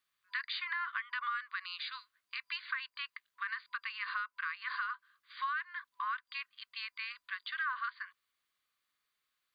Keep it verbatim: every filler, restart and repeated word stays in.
दक्षिण अंडमान वनेषु एपिफाइटिक वनस्पतयः प्रायः फर्न ऑर्किड इत्येते प्रचुराः सन्ति।